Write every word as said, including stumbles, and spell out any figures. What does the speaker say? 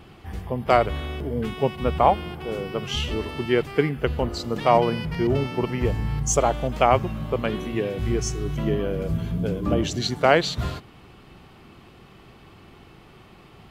contar um conto de Natal. Vamos recolher trinta contos de Natal em que um por dia será contado, também via, via, via uh, meios digitais.